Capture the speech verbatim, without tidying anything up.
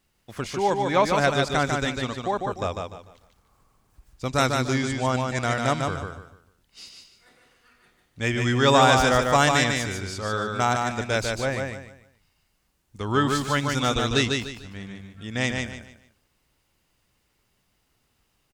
Well, for, for sure, but we also, we also have those kinds of things, things on a corporate, corporate level. level. Sometimes, Sometimes we lose one, one in our number. number. Maybe, Maybe we realize that our finances are not in the best, best way. way. The roof, the roof springs another leak. leak. I mean, you name it.